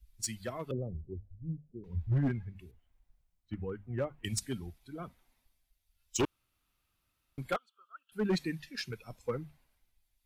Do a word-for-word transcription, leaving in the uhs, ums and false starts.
und sie jahrelang durch Wüste und Mühen hindurch. Sie wollten ja ins gelobte Land. So und ganz bereitwillig den Tisch mit abräumen,